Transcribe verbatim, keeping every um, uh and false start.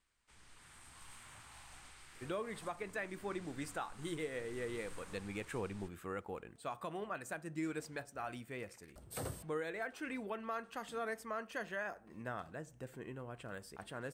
We don't reach back in time before the movie start. Yeah, yeah, yeah. But then we get through the movie for recording. So I come home and it's time to deal with this mess that I leave here yesterday. But really and truly, one man trashes the next man treasure. Nah, that's definitely not what I'm trying to say. I'm trying to